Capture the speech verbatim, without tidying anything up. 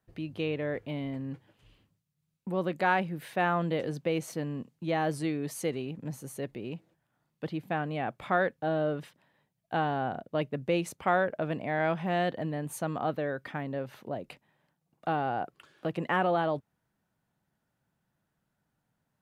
gator in, well, the guy who found it was based in Yazoo City, Mississippi, but he found, yeah, part of, uh, like the base part of an arrowhead and then some other kind of like, uh, like an atlatl